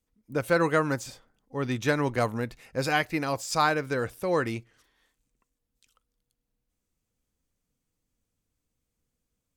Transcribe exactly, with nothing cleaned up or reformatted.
the federal government's or the general government as acting outside of their authority,